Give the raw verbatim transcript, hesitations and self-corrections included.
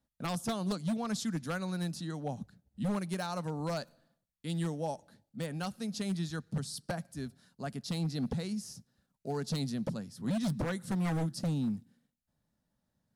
And I was telling him, look, you want to shoot adrenaline into your walk. You want to get out of a rut in your walk. Man, nothing changes your perspective like a change in pace or a change in place, where you just break from your routine